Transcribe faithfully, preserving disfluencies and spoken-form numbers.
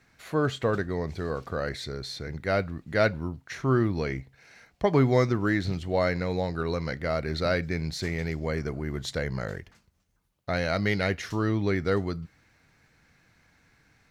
first started going through our crisis, and God, God truly, probably one of the reasons why I no longer limit God is I didn't see any way that we would stay married. I, I mean, I truly, there would,